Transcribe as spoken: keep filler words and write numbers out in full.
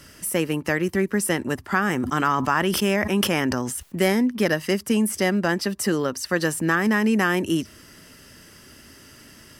saving thirty-three percent with Prime on all body care and candles. Then get a fifteen-stem bunch of tulips for just nine ninety-nine each.